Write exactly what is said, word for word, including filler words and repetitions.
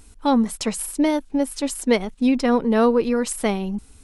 Oh, Mister Smith, Mister Smith, you don't know what you're saying.